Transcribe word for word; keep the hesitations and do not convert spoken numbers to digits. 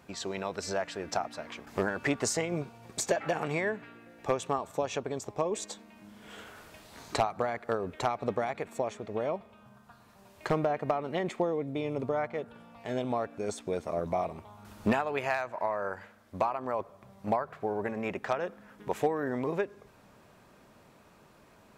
so we know this is actually the top section. We're going to repeat the same step down here. Post mount flush up against the post. Top bracket or top of the bracket flush with the rail. Come back about an inch where it would be into the bracket, and then mark this with our bottom. Now that we have our bottom rail marked where we're going to need to cut it, before we remove it,